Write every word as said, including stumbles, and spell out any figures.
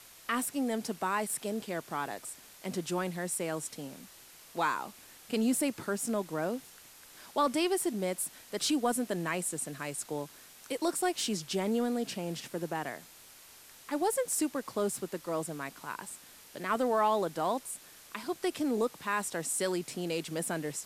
asking them to buy skincare products and to join her sales team. Wow, can you say personal growth? While Davis admits that she wasn't the nicest in high school, it looks like she's genuinely changed for the better. I wasn't super close with the girls in my class, but now that we're all adults, I hope they can look past our silly teenage misunderstandings